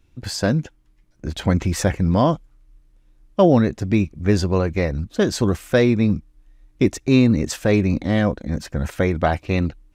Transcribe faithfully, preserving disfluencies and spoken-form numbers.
percent, the twenty second mark. I want it to be visible again. So it's sort of fading. It's in, it's fading out, and it's going to fade back in.